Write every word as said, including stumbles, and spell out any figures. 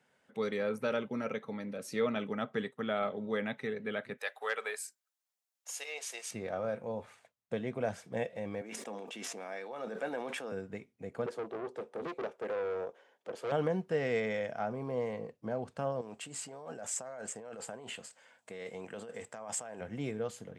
¿Podrías dar alguna recomendación, alguna película buena que, de la que te acuerdes? Sí, sí, sí, a ver, uf, películas me, eh, me he visto muchísimas. Eh, bueno, depende mucho de, de- de cuáles son tus gustos de películas, pero personalmente a mí me, me ha gustado muchísimo la saga del Señor de los Anillos, que incluso está basada en los libros. Los